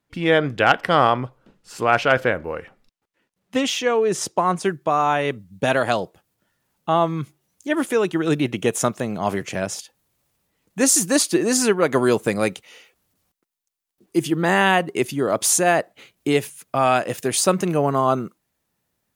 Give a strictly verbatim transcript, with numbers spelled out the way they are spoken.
pn.com slash iFanboy. This show is sponsored by BetterHelp. Um, you ever feel like you really need to get something off your chest? This is this this is a, like a real thing. Like, if you're mad, if you're upset, if uh, if there's something going on